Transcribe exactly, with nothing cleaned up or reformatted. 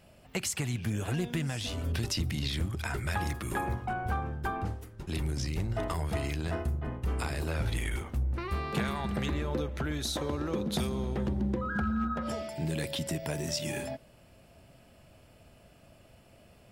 Excalibur, l'épée magique. Petit bijou à Malibu. Limousine en ville, I love you. quarante millions de plus au loto. Ne la quittez pas des yeux.